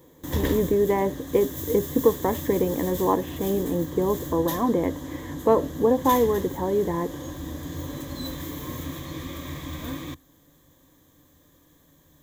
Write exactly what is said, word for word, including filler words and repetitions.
you do this, it's, it's super frustrating and there's a lot of shame and guilt around it. But what if I were to tell you that